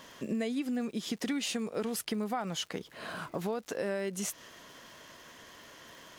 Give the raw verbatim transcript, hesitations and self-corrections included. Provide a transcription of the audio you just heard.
наивным и хитрющим русским Иванушкой. Вот э, действительно.